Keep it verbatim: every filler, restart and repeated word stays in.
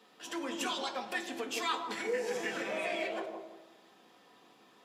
Doing y'all like I'm fishing for trout.